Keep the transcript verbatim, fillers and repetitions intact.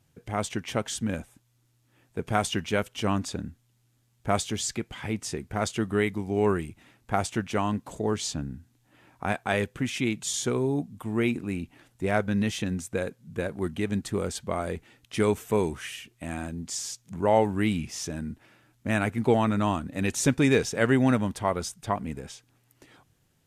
that Pastor Chuck Smith, that Pastor Jeff Johnson, Pastor Skip Heitzig, Pastor Greg Laurie, Pastor John Corson. I, I appreciate so greatly the admonitions that, that were given to us by Joe Foch and Raul Reese, and man, I can go on and on. And it's simply this. Every one of them taught us, taught me this.